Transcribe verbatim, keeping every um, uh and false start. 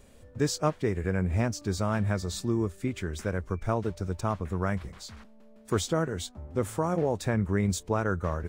This updated and enhanced design has a slew of features that have propelled it to the top of the rankings. For starters, the Frywall ten Green Splatter Guard